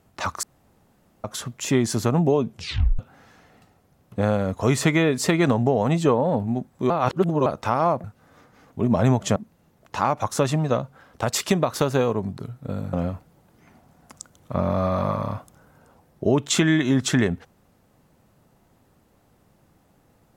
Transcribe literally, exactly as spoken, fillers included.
닭, 닭 섭취에 있어서는 뭐 예, 거의 세계 세계 넘버 원이죠. 뭐 아무래도 다 우리 많이 먹지 않. 다 박사십니다. 다 치킨 박사세요, 여러분들. 예. 아, 오칠일칠 님.